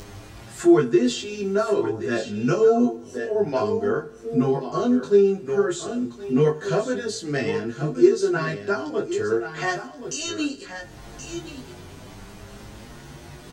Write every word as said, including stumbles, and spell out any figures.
For this ye know that no whoremonger, nor unclean person, nor covetous man who is an idolater hath any